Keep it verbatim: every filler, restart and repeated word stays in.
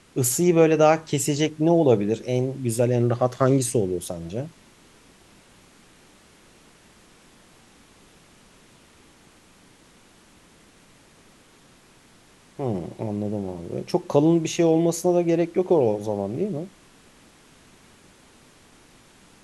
Isıyı böyle daha kesecek ne olabilir? En güzel, en rahat hangisi oluyor sence? Hmm, anladım abi. Çok kalın bir şey olmasına da gerek yok o o zaman, değil mi?